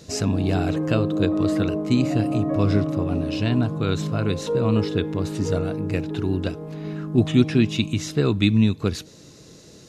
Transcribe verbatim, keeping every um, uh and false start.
Samo Jarka, od koje je postala tiha i požrtvovana žena koja ostvaruje sve ono što je postizala Gertruda, uključujući i sve obimniju korespondenciju